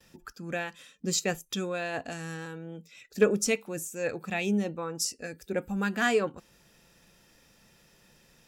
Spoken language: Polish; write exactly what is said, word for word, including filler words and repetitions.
które doświadczyły, um, które uciekły z Ukrainy, bądź które pomagają